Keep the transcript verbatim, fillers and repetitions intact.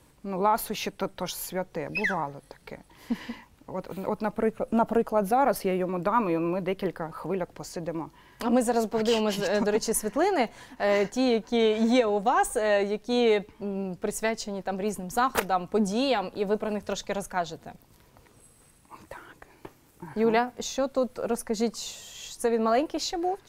Ну, ласощі то, то ж святе, бувало таке. От, от наприклад, наприклад, зараз я йому дам, і ми декілька хвиляк посидимо. А ми зараз подивимося, до речі, світлини, ті, які є у вас, які присвячені там різним заходам, подіям, і ви про них трошки розкажете. Так. Ага. Юля, що тут, розкажіть, це він маленький ще був?